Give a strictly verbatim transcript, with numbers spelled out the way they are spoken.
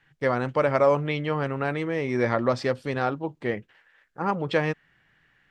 que van a emparejar a dos niños en un anime y dejarlo así al final porque, ajá, mucha gente.